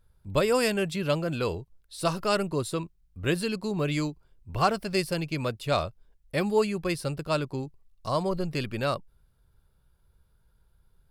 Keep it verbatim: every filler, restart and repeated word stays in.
bio energy రంగంలో సహకారం కోసం బ్రెజిల్కు మరియు భారతదేశానికి మధ్య ఎంఒయు పై సంతకాలకు ఆమోదం తెలిపిన